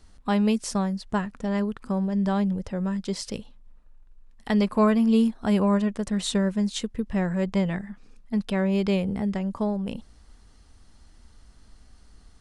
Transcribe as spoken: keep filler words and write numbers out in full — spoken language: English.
I made signs back that I would come and dine with Her Majesty, and accordingly I ordered that her servants should prepare her dinner, and carry it in and then call me.